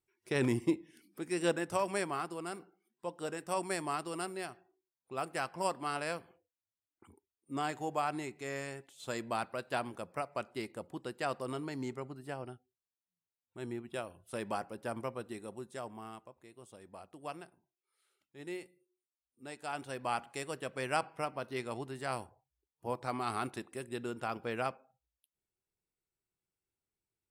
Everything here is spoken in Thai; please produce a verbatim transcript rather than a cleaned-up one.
แค่นี้ไปเกิดในท้องแม่หมาตัวนั้นพอเกิดในท้องแม่หมาตัวนั้นเนี่ยหลังจากคลอดมาแล้วนายโคบาลนี่แกใส่บาตรประจำกับพระปัจเจกกับพุทธเจ้าตอนนั้นไม่มีพระพุทธเจ้านะไม่มีพระเจ้าใส่บาตรประจำพระปัจเจกกับพุทธเจ้ามาปั๊บแกก็ใส่บาตรทุกวันนะทีนี้ในการใส่บาตรแกก็จะไปรับพระปัจเจกกับพุทธเจ้าพอทำอาหารเสร็จแกจะเดินทางไปรับ